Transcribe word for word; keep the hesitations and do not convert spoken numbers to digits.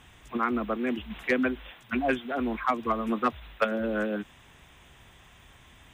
يكون عندنا برنامج متكامل من اجل انه نحافظ على نظافه